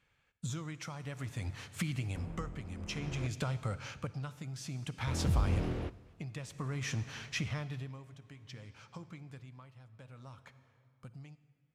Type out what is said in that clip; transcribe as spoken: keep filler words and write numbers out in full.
Zuri tried everything, feeding him, burping him, changing his diaper, but nothing seemed to pacify him. In desperation, she handed him over to Big J, hoping that he might have better luck. But Mink